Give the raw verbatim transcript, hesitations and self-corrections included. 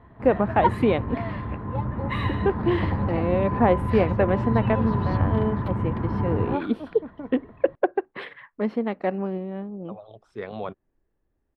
เกิดมาขายเสียงเออขายเสียงแต่ไม่ใช่นักการเมืองนะเออขายเสียงเฉยๆไม่ใช่นักการเมืองระวังเสียงหมด